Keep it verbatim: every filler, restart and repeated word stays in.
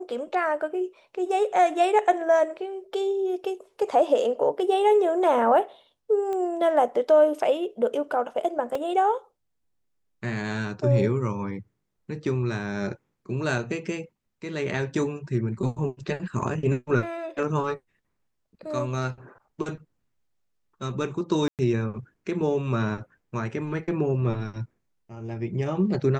kiểm tra coi cái cái giấy ờ, giấy đó in lên cái cái cái cái thể hiện của cái giấy đó như thế nào ấy. Ừm, nên là tụi tôi phải được yêu cầu là phải in bằng cái giấy đó. À, tôi Ừ. hiểu rồi. Nói chung là cũng là cái cái cái layout chung thì mình cũng không tránh khỏi, thì nó cũng là Ừ. đâu thôi. Ừ. Còn ờ, bên ờ, bên của tôi thì ờ, cái môn mà ngoài cái mấy cái môn mà ờ, làm việc nhóm mà tôi nói